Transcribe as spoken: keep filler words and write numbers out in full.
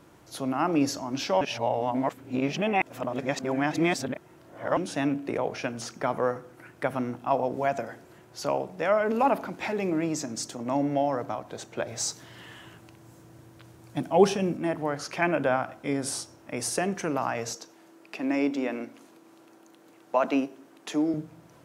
Tsunamis on shore of Yizhnin for the guest you asked yesterday. And the oceans govern, govern our weather. So there are a lot of compelling reasons to know more about this place. And Ocean Networks Canada is a centralized Canadian body to